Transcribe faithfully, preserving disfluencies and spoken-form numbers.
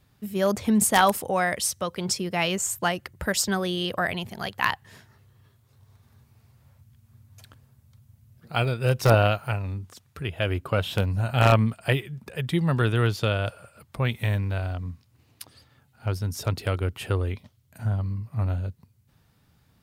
revealed himself or spoken to you guys, like, personally or anything like that? I don't, that's a, I don't, it's a pretty heavy question. Um, I I do remember there was a point in, um, I was in Santiago, Chile, um, on a